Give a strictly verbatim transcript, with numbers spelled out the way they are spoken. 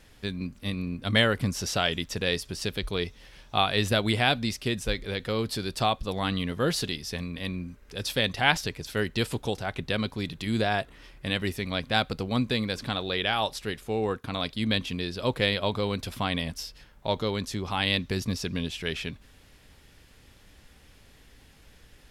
in, in American society today specifically, uh, is that we have these kids that, that go to the top of the line universities, and, and that's fantastic. It's very difficult academically to do that and everything like that. But the one thing that's kind of laid out straightforward, kind of like you mentioned, is, okay, I'll go into finance. I'll go into high-end business administration.